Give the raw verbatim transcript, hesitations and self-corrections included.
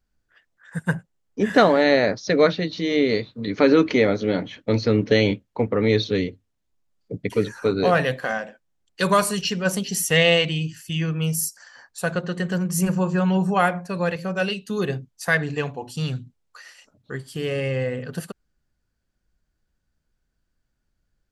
Então, é, você gosta de, de fazer o quê, mais ou menos? Quando você não tem compromisso aí, não tem coisa pra fazer. Olha, cara, eu gosto de assistir bastante série, filmes, só que eu tô tentando desenvolver um novo hábito agora, que é o da leitura, sabe? Ler um pouquinho, porque eu tô